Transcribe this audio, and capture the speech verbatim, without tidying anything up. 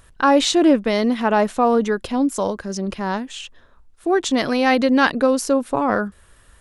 I should have been had I followed your counsel, Cousin Cash. Fortunately, I did not go so far.